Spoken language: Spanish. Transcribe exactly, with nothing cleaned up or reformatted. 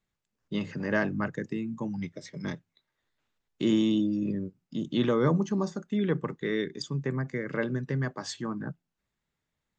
y en general, marketing comunicacional. Y, y, y lo veo mucho más factible porque es un tema que realmente me apasiona